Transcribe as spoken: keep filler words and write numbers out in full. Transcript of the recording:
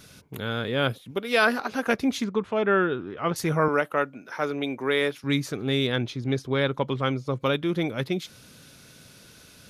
Uh, yeah, but yeah, I, like I think she's a good fighter. Obviously, her record hasn't been great recently, and she's missed weight a couple of times and stuff. But I do think I think she